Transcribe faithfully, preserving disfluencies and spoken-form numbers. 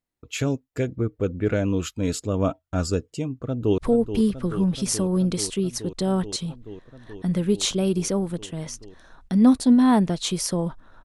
Молчал, как бы подбирая нужные слова, а затем продолжил. Poor people whom he saw in the streets were dirty, and the rich ladies overdressed, and not a man that she saw